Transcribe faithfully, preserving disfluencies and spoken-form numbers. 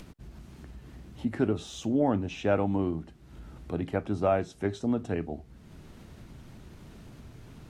He could have sworn the shadow moved, but he kept his eyes fixed on the table.